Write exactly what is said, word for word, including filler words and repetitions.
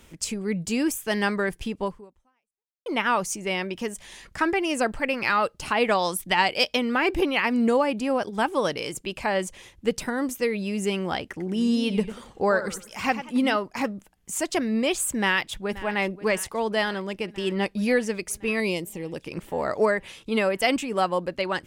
to reduce the number of people who apply now, Suzanne, because companies are putting out titles that, in my opinion, I have no idea what level it is, because the terms they're using, like lead, lead or, or have, you know, have such a mismatch with when I, when I scroll down and look at the years of experience they're looking for, or, you know, it's entry level, but they want